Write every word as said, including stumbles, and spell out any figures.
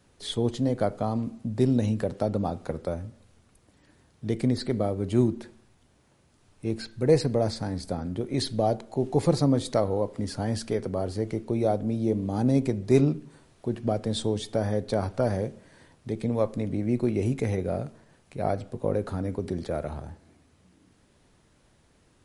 सोचने का काम दिल नहीं करता, दिमाग करता है। लेकिन इसके बावजूद एक बड़े से बड़ा साइंसदान जो इस बात को कुफर समझता हो अपनी साइंस के एतबार से कि कोई आदमी ये माने कि दिल कुछ बातें सोचता है, चाहता है, लेकिन वो अपनी बीवी को यही कहेगा कि आज पकौड़े खाने को दिल चाह रहा है।